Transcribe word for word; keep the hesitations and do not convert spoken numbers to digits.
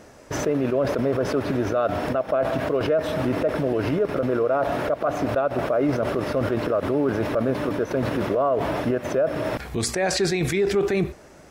cem milhões também vai ser utilizado na parte de projetos de tecnologia para melhorar a capacidade do país na produção de ventiladores, equipamentos de proteção individual e etcétera. Os testes in vitro têm